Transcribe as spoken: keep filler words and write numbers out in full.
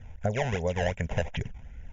I wonder whether I can test you.